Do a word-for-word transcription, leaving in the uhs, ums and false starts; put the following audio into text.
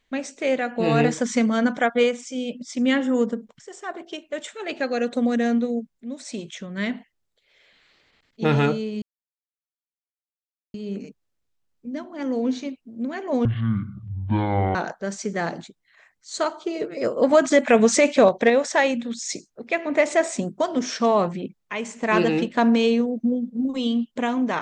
uma esteira agora, Uhum. essa semana, para ver se, se me ajuda. Porque você sabe que eu te falei que agora eu tô morando no sítio, né? Aham. E, e não é longe, não é longe da, da cidade. Só que eu, eu vou dizer para você que, ó, para eu sair do sítio, o que acontece é assim, quando chove, a estrada Uhum. fica meio ru- ruim para andar.